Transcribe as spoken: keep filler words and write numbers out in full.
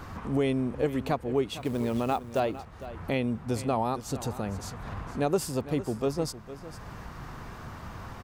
when every couple of weeks you're giving them an update and there's no answer to things. Now this is a people business.